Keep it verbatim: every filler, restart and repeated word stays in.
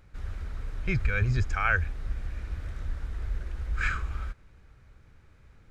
He's good, he's just tired. Whew.